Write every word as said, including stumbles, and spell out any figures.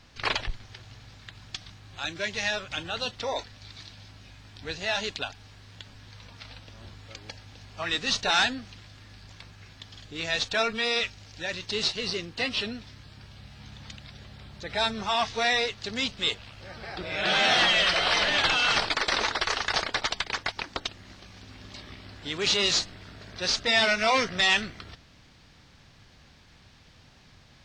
I'm going to have another talk with Herr Hitler. Only this time he has told me that it is his intention to come halfway to meet me. He wishes to spare an old man